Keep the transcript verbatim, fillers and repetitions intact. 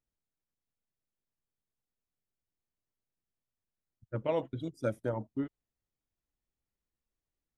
T'as pas l'impression que ça fait un peu